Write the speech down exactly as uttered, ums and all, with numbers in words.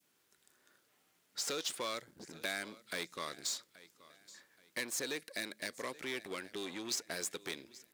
Search for dam icons and select an appropriate one to use as the pin.